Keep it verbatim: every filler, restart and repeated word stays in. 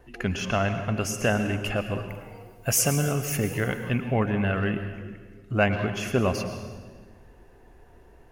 Wittgenstein under Stanley Cavell, a seminal figure in ordinary language philosophy.